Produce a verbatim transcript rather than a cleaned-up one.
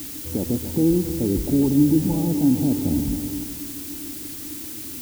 So at this stage, the recording device and headphones.